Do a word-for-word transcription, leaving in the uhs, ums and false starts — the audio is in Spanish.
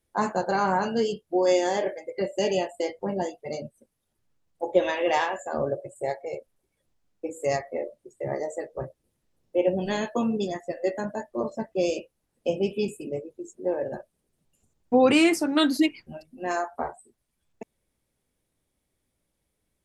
a estar trabajando y pueda de repente crecer y hacer pues la diferencia. O quemar grasa o lo que sea que, que sea que, que se vaya a hacer pues. Pero es una combinación de tantas cosas que es difícil, es difícil de verdad. Por eso, no, entonces, No es nada fácil.